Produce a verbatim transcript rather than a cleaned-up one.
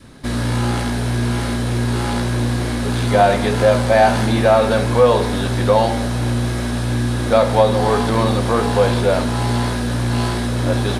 But you got to get that fat meat out of them quills, because if you don't, duck wasn't worth doing in the first place then. That's just